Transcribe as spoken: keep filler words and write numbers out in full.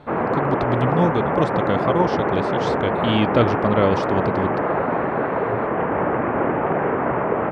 Как будто бы немного, ну просто такая хорошая, классическая. И также понравилось, что вот это вот